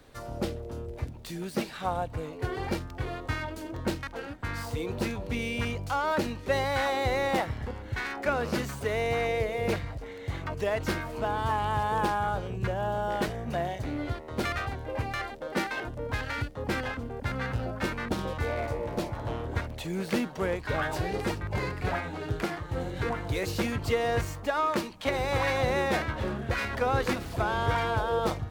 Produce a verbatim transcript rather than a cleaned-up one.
to the heartbreak seem to be unfair, 'cause you say that you found another man. Tuesday break on, guess you just don't care, 'cause you found